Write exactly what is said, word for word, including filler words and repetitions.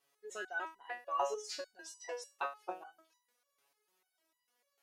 den Soldaten einen Basis-Fitness-Test abverlangt.